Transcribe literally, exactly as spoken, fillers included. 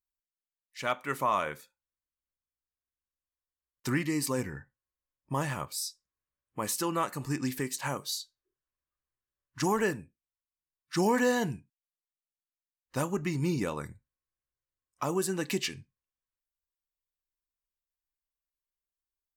Chapter five. Three days later. My house. My still not completely fixed house. Jordan! Jordan! That would be me yelling. I was in the kitchen.